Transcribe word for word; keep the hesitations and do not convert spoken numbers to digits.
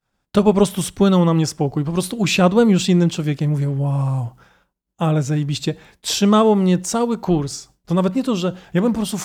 to po prostu spłynął na mnie spokój. Po prostu usiadłem już innym człowiekiem i mówię, wow, ale zajebiście. Trzymało mnie cały kurs. To nawet nie to, że ja byłem po prostu